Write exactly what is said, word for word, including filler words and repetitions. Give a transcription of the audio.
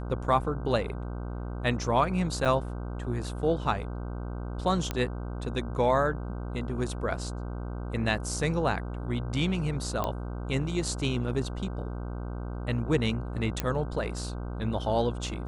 the proffered blade, and drawing himself to his full height, plunged it to the guard into his breast, in that single act redeeming himself in the esteem of his people, and winning an eternal place in the Hall of Chiefs.